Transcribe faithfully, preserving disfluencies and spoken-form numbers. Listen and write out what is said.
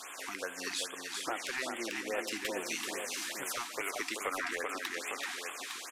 Adesso, ma prendi gli atti tuoi e fa quello che dicono gli altri.